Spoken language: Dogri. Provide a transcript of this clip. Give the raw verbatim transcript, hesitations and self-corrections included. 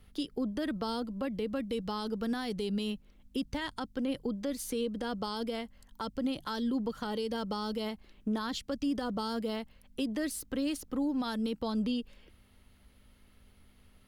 कि उद्धर बाग बड्डे बड्डे बाग बनाए दे में इत्थै अपने उद्धर सेब दा बाग ऐ, अपने आलू बखारे दा बाग ऐ, नाशपती दा बाग ऐ, इद्धर स्प्रे स्प्रू मारने पौंदी।